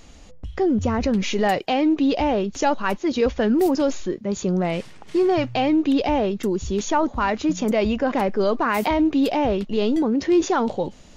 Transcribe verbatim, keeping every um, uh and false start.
更加证实了 N B A 肖华自掘坟墓作死的行为。因为 N B A 主席肖华之前的一个改革把 N B A 联盟推向火